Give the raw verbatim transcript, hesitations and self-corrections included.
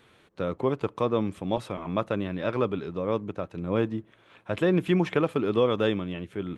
كرة القدم في مصر عامة، يعني أغلب الإدارات بتاعت النوادي هتلاقي إن في مشكلة في الإدارة دايما، يعني في ال-